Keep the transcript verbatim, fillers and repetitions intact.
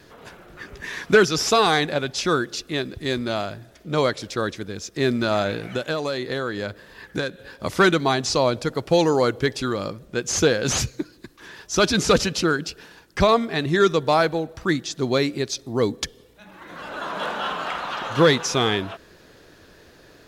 There's a sign at a church in, in uh, no extra charge for this, in uh, the L A area that a friend of mine saw and took a Polaroid picture of that says, such and such a church, come and hear the Bible preached the way it's wrote. Great sign.